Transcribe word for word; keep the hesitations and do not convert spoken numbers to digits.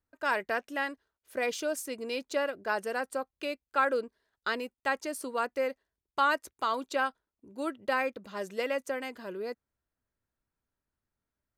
कार्टांतल्यान फ्रेशो सिग्नेचर गाजराचो केक काडून आनी ताचे सुवातेर पांच पाउचां गुडडाएट भाजलेले चणे घालूं येता?